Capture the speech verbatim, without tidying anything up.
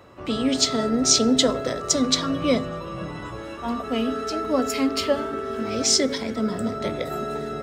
比喻成行走的正昌院。往回经过餐车，来四排的满满的人，